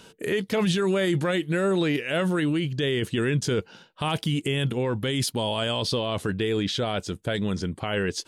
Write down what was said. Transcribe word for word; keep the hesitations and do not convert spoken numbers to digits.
It comes your way bright and early every weekday if you're into hockey and or baseball. I also offer daily shots of Penguins and Pirates